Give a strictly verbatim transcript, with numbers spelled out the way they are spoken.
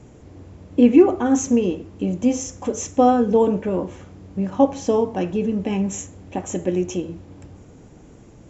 if you ask me if this could spur loan growth we hope so by giving banks flexibility